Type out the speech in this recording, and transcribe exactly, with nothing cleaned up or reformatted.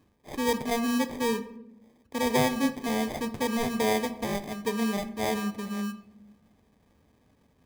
She would tell him the truth, but it was because she could not bear the thought of giving up Riding to him.